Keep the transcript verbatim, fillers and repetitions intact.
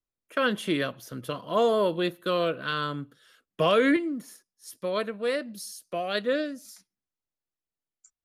Try and cheer up some time. Oh, we've got um, bones, spider webs, spiders.